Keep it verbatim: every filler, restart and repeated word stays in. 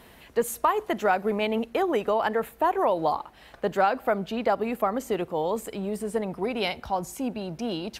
despite the drug remaining illegal under federal law. The drug from G W Pharmaceuticals uses an ingredient called C B D to